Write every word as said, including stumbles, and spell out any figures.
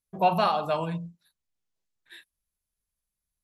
có vợ rồi.